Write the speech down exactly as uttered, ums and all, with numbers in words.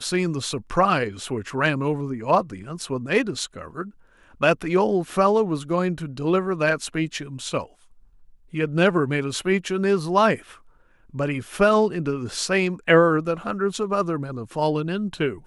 seen the surprise which ran over the audience when they discovered that the old fellow was going to deliver that speech himself. He had never made a speech in his life, but he fell into the same error that hundreds of other men have fallen into.